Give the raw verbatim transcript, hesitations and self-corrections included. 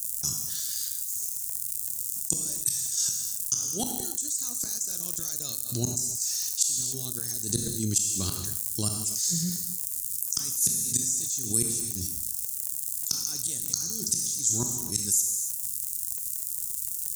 But I wonder just how fast that all dried up once she no longer had the W W E machine behind her. Like, mm-hmm. I think this situation, again, I don't think she's wrong in the